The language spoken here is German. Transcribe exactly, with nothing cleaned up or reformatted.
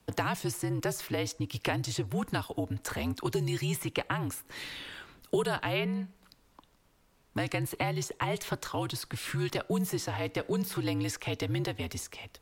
dafür sind, dass vielleicht eine gigantische Wut nach oben drängt oder eine riesige Angst oder ein, mal ganz ehrlich, altvertrautes Gefühl der Unsicherheit, der Unzulänglichkeit, der Minderwertigkeit.